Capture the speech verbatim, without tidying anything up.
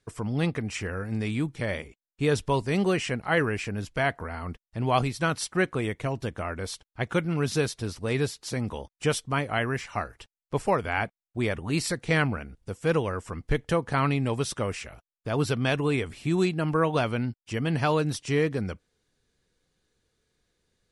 from Lincolnshire in the U K. He has both English and Irish in his background, and while he's not strictly a Celtic artist, I couldn't resist his latest single, Just My Irish Heart. Before that, we had Lisa Cameron, the fiddler from Pictou County, Nova Scotia. That was a medley of Huey number eleven, Jim and Helen's Jig, and the